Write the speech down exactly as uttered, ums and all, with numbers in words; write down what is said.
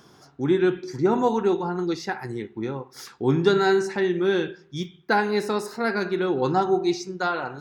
우리를 부려먹으려고 하는 것이 아니고요. 온전한 삶을 이 땅에서 살아가기를 원하고 계신다라는